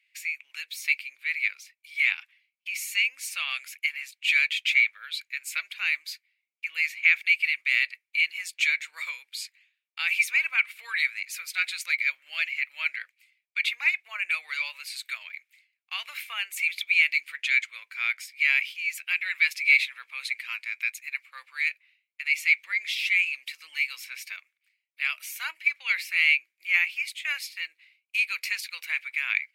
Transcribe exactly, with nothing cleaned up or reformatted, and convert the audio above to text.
See, lip-syncing videos. Yeah, he sings songs in his judge chambers, and sometimes he lays half-naked in bed in his judge robes. Uh, he's made about forty of these, so it's not just like a one-hit wonder. But you might want to know where all this is going. All the fun seems to be ending for Judge Wilcox. Yeah, he's under investigation for posting content that's inappropriate, and they say brings shame to the legal system. Now, some people are saying, yeah, he's just an egotistical type of guy.